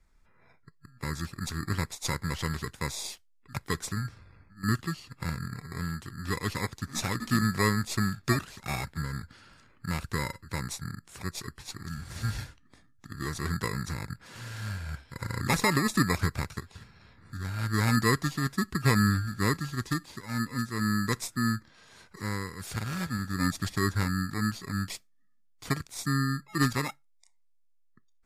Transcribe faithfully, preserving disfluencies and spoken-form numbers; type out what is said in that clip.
da sich unsere Urlaubszeiten wahrscheinlich etwas abwechseln, möglich, ähm, und wir euch auch die Zeit geben wollen zum Durchatmen nach der ganzen Fritz-Episode, die wir so hinter uns haben. Äh, was war los die Woche, Patrick? Ja, wir haben deutlich Kritik bekommen, deutlich Kritik an unseren letzten äh, Fragen, die wir uns gestellt haben, uns um vierzehn, übrigens,